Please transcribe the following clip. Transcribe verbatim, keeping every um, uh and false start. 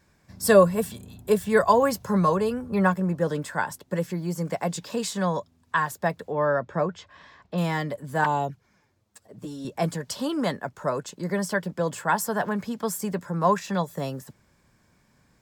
So if if you're always promoting, you're not going to be building trust. But if you're using the educational aspect or approach and the the entertainment approach, you're going to start to build trust so that when people see the promotional things,